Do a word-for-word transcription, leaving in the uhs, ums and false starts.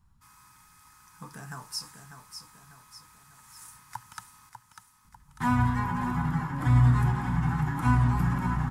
Hope that helps. Hope that helps. Hope that helps. Hope that helps.